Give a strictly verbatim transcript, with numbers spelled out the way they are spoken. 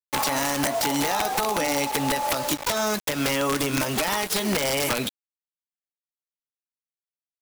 하나 찔려고 해 근데 펑키 톤 때문에 우리만 가졌네.